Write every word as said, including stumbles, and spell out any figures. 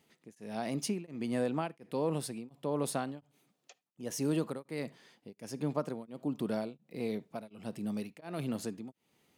que se da en Chile, en Viña del Mar, que todos lo seguimos todos los años. Y ha sido, yo creo que eh, casi que un patrimonio cultural eh, para los latinoamericanos y nos sentimos